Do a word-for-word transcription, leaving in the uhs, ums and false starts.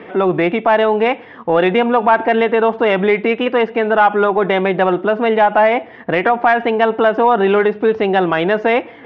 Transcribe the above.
लोग देख ही पा रहे होंगे। और यदि हम लोग बात कर लेते हैं दोस्तों एबिलिटी की, तो इसके अंदर आप लोगों को डैमेज डबल प्लस मिल जाता है, rate of fire single plus है और रिलोड स्पीड सिंगल माइनस है।